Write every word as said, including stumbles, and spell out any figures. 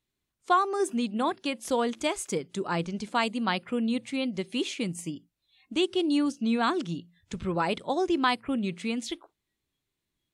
Farmers need not get soil tested to identify the micronutrient deficiency. They can use new algae to provide all the micronutrients required.